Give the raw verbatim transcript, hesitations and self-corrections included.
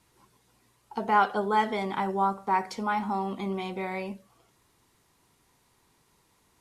About eleven I walk back to my home in Maybury.